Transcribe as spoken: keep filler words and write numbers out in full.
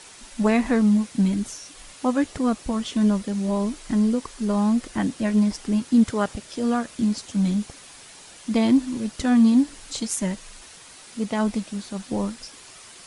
where her movements over to a portion of the wall and looked long and earnestly into a peculiar instrument. Then, returning, she said, without the use of words,